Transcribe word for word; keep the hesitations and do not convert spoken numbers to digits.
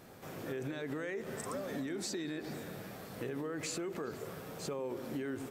Isn't that great? Brilliant. You've seen it. It works super. So you're